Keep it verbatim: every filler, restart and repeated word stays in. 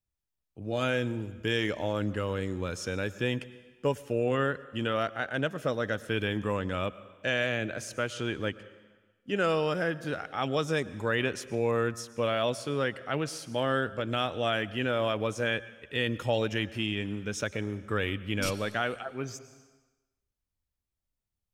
One big ongoing lesson. I think before, you know, I, I never felt like I fit in growing up. And especially like, you know, I, j- I wasn't great at sports, but I also like, I was smart, but not like, you know, I wasn't in college A P in the second grade, you know, like I, I was